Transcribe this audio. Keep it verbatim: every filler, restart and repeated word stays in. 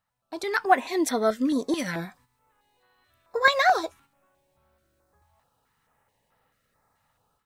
I do not want him to love me either. Why not?